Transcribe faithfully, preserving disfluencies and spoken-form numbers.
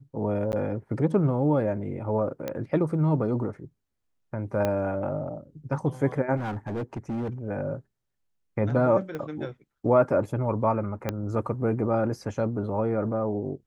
وفكرته ان هو يعني هو الحلو فيه ان هو بايوجرافي. فانت بتاخد فكره اه، يعني عن حاجات كتير كانت انا بقى بحب الافلام دي على فكره. وقت ألفين وأربعة لما كان زكربيرج بقى لسه شاب صغير بقى